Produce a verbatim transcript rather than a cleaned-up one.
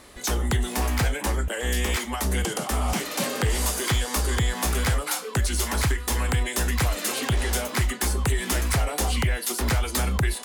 Tell him give me one minute. Hey, Macarena. Hey, Macarena, Macarena, Macarena. Bitches on my stick, but my name ain't Harry Potter. She lick it up, make it disappear like Tata. She asked for some dollars, not a bitch.